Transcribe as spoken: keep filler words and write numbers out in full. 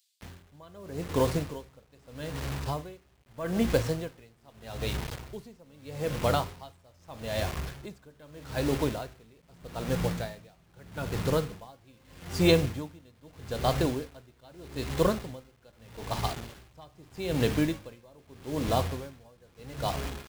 मानव रहित crossing cross करते समय हावे बढ़नी पैसेंजर ट्रेन सामने आ गई। उसी समय यह बड़ा हादसा सामने आया। इस घटना में घायलों को इलाज के लिए अस्पताल में पहुंचाया गया। घटना के तुरंत बाद ही सीएम योगी ने दुख जताते हुए अधिकारियों से तुरंत मदद करने को कहा। साथ ही सीएम ने पीड़ित परिवारों को दो लाख रुपए मुआवजा देने का